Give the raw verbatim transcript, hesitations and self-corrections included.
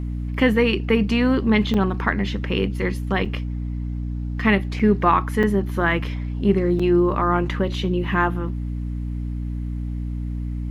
because they, they do mention on the partnership page, there's like kind of two boxes. It's like either you are on Twitch and you have a